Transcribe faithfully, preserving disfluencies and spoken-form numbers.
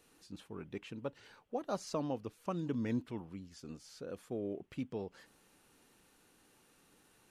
for addiction, but what are some of the fundamental reasons uh, for people